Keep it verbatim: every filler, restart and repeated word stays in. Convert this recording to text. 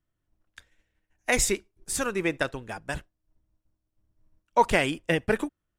Eh sì, sono diventato un gabber. Ok, eh, per